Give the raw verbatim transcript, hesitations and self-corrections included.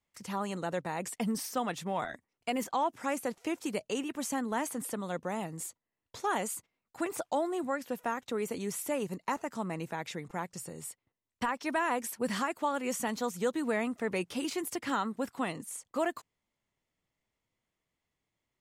Italian leather bags, and so much more. And is all priced at fifty to eighty percent less than similar brands. Plus, Quince only works with factories that use safe and ethical manufacturing practices. Pack your bags with high-quality essentials you'll be wearing for vacations to come with Quince. Go to